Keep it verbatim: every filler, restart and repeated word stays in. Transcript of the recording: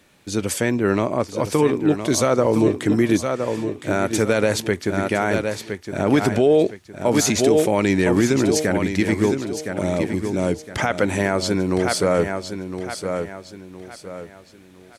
As a defender, and I, I thought it looked as though they were more committed uh, to that aspect of the game. Uh, with the ball, obviously still finding their rhythm, and it's going to be difficult uh, with you know, Pappenhausen and also